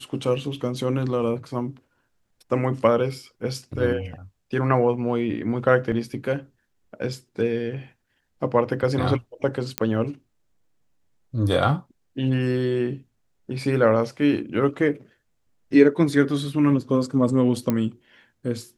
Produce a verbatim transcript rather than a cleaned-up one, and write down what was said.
escuchar sus canciones, la verdad que son, están muy padres. Este, Mm, tiene una voz muy, muy característica. Este, aparte casi no se le ya, nota que es español. ya. Y, y sí, la verdad es que yo creo que ir a conciertos es una de las cosas que más me gusta a mí.